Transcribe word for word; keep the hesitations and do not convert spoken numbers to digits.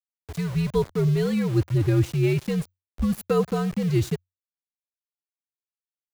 Two people familiar with negotiations who spoke on conditions